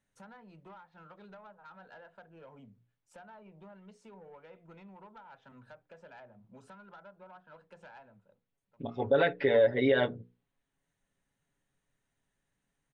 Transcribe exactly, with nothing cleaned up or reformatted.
سنه يدوها عشان الراجل دوت عمل اداء فردي رهيب، سنه يدوها لميسي وهو جايب جونين وربع عشان خد كاس العالم، والسنه اللي بعدها ادوها له عشان واخد كاس العالم. فاهم؟ طب ما خد ليه؟ بالك آه، هي